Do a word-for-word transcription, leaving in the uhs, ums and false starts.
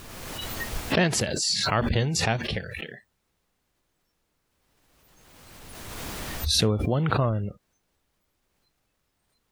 Fan says, our pins have character. So if one con